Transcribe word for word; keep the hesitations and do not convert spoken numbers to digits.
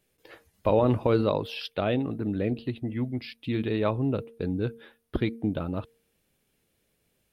Bauernhäuser aus Stein und im ländlichen Jugendstil der Jahrhundertwende prägten danach.